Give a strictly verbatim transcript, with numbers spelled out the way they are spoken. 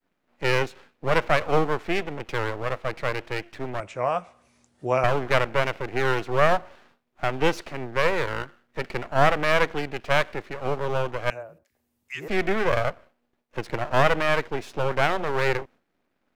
is, what if I overfeed the material? What if I try to take too much off? Well, we've got a benefit here as well. On this conveyor, it can automatically detect if you overload the head. If you do that, it's going to automatically slow down the rate at